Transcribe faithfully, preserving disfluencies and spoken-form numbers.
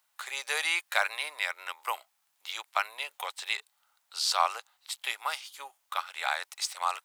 خریدٲری کرنہِ نیرنہٕ برٛونٛہہ دِیِو پننہِ گۄژرِ زالہٕ زِ تُہۍ ما ہیٚکِو کانٛہہ رعایت استعمال